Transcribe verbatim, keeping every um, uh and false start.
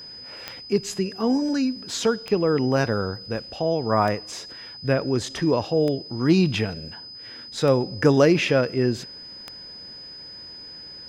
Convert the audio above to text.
It's the only circular letter that Paul writes that was to a whole region. So Galatia is